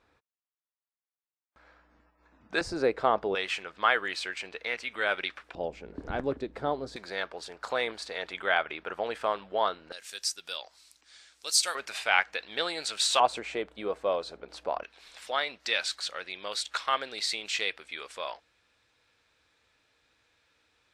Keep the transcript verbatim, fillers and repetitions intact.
This is a compilation of my research into anti-gravity propulsion. I've looked at countless examples and claims to anti-gravity, but have only found one that fits the bill. Let's start with the fact that millions of saucer-shaped U F Os have been spotted. Flying discs are the most commonly seen shape of U F O.